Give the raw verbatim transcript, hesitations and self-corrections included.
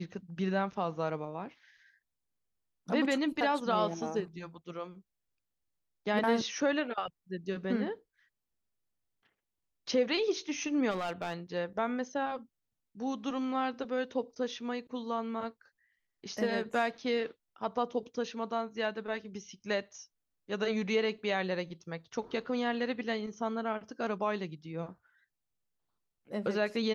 Bir, birden fazla araba var. Ve Ama çok beni biraz saçma rahatsız ya. ediyor bu durum. Yani Yani şöyle rahatsız ediyor hı, beni. Çevreyi hiç düşünmüyorlar bence. Ben mesela bu durumlarda böyle top taşımayı kullanmak, işte evet. belki hatta top taşımadan ziyade belki bisiklet ya da yürüyerek bir yerlere gitmek. Çok yakın yerlere bile insanlar artık arabayla gidiyor. Özellikle Evet. yeni